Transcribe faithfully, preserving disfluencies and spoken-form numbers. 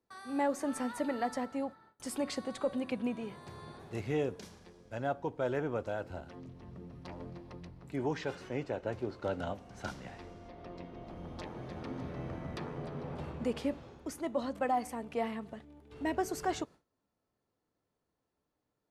मैं उस इंसान से मिलना चाहती हूँ जिसने क्षितिज को अपनी किडनी दी है। देखिए, मैंने आपको पहले भी बताया था कि वो शख्स नहीं चाहता कि उसका नाम सामने आए। देखिए, उसने बहुत बड़ा एहसान किया है हम पर। मैं बस उसका शुक्र